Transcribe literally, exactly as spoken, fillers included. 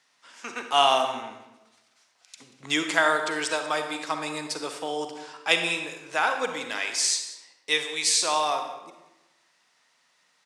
um, new characters that might be coming into the fold. I mean, that would be nice if we saw